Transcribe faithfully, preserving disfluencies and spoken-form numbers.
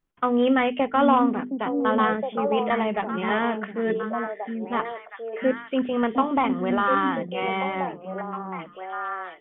เอางี้ไหมแกก็ลองแบบจัดตารางชีวิตอะไรแบบเนี้ยคือแบบคือจริงๆมันต้องแบ่งเวลาแก